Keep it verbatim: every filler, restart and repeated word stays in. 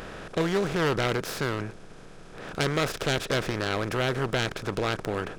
Oh, you'll hear about it soon. I must catch Effie now and drag her back to the blackboard.